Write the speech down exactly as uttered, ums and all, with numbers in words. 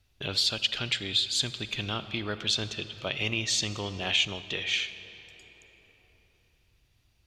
of such countries simply cannot be represented by any single national dish.